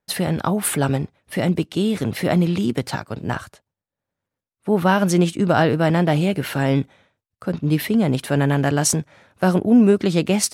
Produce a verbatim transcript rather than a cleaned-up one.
für ein Aufflammen, für ein Begehren, für eine Liebe Tag und Nacht. Wo waren sie nicht überall übereinander hergefallen, konnten die Finger nicht voneinander lassen, waren unmögliche Gäste